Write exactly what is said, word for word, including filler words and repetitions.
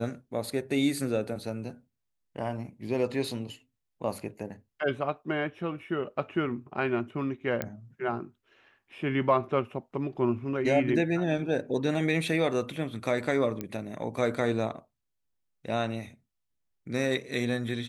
Sen baskette iyisin zaten sen de. Yani güzel atıyorsundur basketleri. Evet, atmaya çalışıyor. Atıyorum. Aynen, turnike Ha. falan. İşte reboundları toplama konusunda Ya bir iyiydi. de benim Emre o dönem benim şey vardı hatırlıyor musun? Kaykay vardı bir tane. O kaykayla yani ne eğlenceli